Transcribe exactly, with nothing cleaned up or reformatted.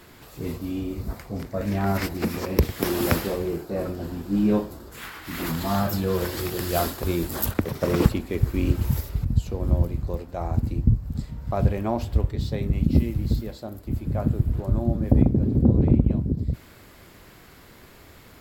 e di accompagnarvi verso la gioia eterna di Dio, di Mario e degli altri preti che qui sono ricordati. Padre nostro che sei nei cieli, sia santificato il tuo nome, venga il tuo regno.